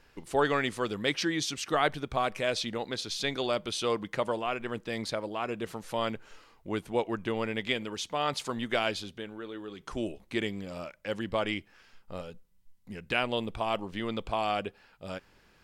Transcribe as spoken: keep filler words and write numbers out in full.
Before we go any further, make sure you subscribe to the podcast so you don't miss a single episode. We cover a lot of different things, have a lot of different fun with what we're doing. And again, the response from you guys has been really, really cool. Getting uh, everybody, uh, you know, downloading the pod, reviewing the pod, uh,